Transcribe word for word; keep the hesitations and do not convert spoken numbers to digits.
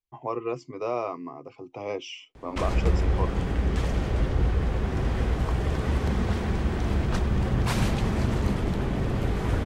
حوار الرسم ده ما دخلتهاش، فما بعرفش ارسم خالص.